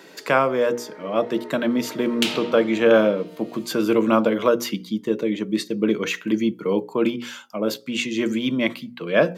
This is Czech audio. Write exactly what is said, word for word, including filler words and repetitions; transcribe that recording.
věc, jo, a teďka nemyslím to tak, že pokud se zrovna takhle cítíte, takže byste byli oškliví pro okolí, ale spíš, že vím, jaký to je